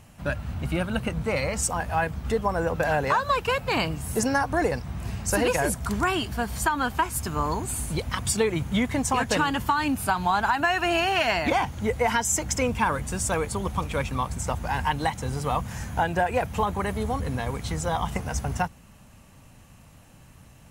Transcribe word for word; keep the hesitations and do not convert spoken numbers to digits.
But if you have a look at this, I, I did one a little bit earlier. Oh, my goodness. Isn't that brilliant? So, so here this you go. is great for summer festivals. Yeah, absolutely. You can type You're in... You're trying to find someone. I'm over here. Yeah, it has sixteen characters, so it's all the punctuation marks and stuff, and, and letters as well. And, uh, yeah, plug whatever you want in there, which is, uh, I think that's fantastic.